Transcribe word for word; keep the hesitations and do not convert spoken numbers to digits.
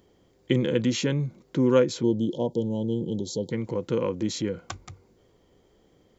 In addition two rides will be up and running in the second quarter of this year